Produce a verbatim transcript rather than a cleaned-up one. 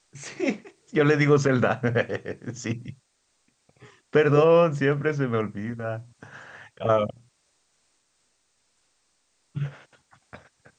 Sí, yo le digo Zelda. Sí, perdón, siempre se me olvida. Ah,